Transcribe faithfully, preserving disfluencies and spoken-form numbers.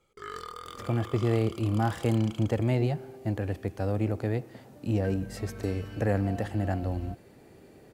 Una especie de imagen intermedia entre el espectador y lo que ve, y ahí se esté realmente generando un,